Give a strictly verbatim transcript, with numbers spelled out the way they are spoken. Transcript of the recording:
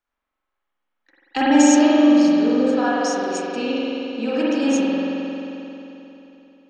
Amasal n ugezdu n ufaṛus deg Stil yugi-d tliẓri.